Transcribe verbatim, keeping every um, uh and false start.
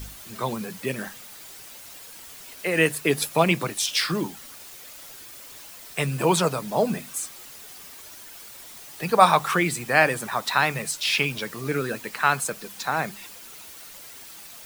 I'm going to dinner. And it's it's funny, but it's true. And those are the moments. Think about how crazy that is and how time has changed, like literally like the concept of time.